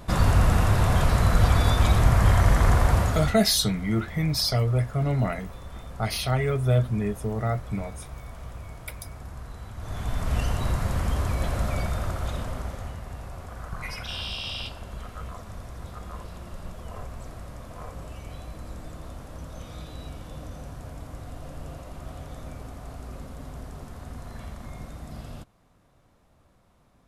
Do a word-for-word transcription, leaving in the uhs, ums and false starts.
Y rheswm yw'r hinsawdd economaidd a llai o ddefnydd o'r adnodd.